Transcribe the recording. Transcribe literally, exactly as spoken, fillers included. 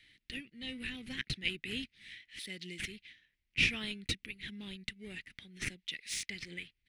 "Don't know how that may be," said Lizzie, trying to bring her mind to work upon the subject steadily.